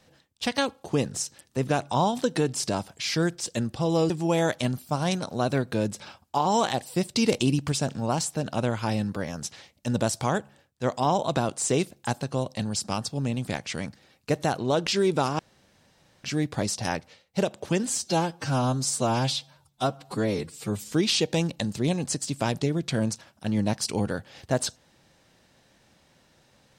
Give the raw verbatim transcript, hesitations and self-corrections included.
Check out Quince. They've got all the good stuff, shirts and polos, wear and fine leather goods, all at fifty to eighty percent less than other high-end brands. And the best part? They're all about safe, ethical, and responsible manufacturing. Get that luxury vibe, luxury price tag. Hit up quince.com slash upgrade for free shipping and three sixty-five day returns on your next order. That's